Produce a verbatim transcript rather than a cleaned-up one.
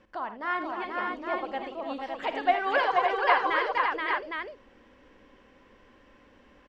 ก่อนหน้านี้ยังอย่างนี้ปกติดีใครจะไปรู้ล่ะใครจะไปรู้แบบนั้นแบบนั้น